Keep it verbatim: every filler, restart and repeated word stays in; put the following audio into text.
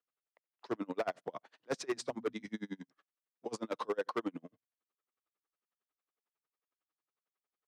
criminal life. But let's say it's somebody who wasn't a career criminal.